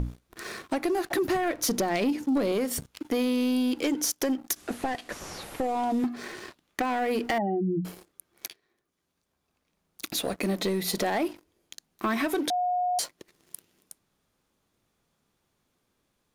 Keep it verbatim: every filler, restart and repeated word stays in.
I'm going to compare it today with the instant effects from Barry M. That's what I'm going to do today. I haven't